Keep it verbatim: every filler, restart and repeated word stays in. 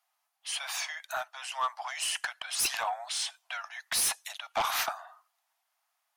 Ce fut un besoin brusque de silence, de luxe et de parfum.